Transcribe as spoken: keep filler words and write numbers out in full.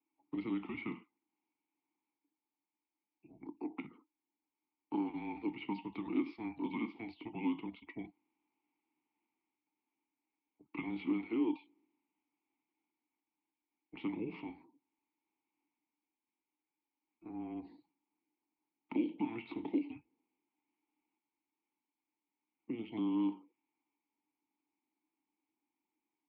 Wo ist eine Küche? Okay. Ähm, habe ich was mit dem Essen, also Essenszubereitung zu tun? Bin ich ein Herd? Bin ich ein Ofen? Hm. Braucht man mich zum Kochen? Bin ich eine